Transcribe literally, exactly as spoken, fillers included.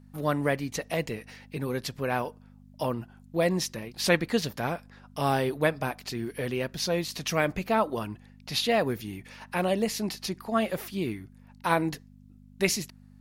one ready to edit in order to put out on Wednesday. So because of that, I went back to early episodes to try and pick out one to share with you. And I listened to quite a few. And this is